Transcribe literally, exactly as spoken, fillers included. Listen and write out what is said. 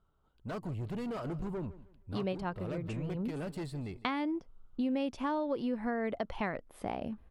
నాకు ఎదురైన అనుభవం You may talk of your dreams, and you may tell what you heard a parrot say.